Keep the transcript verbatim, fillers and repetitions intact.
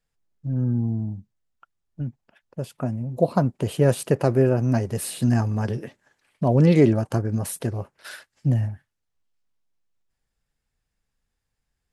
うん。うん、確かに、ご飯って冷やして食べられないですしね、あんまり。まあ、おにぎりは食べますけど。ね。